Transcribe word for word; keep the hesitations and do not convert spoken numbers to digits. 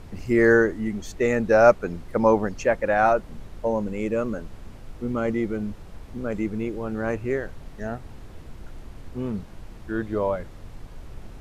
Here you can stand up and come over and check it out, and pull them and eat them, and we might even we might even eat one right here. Yeah. Mm, pure joy.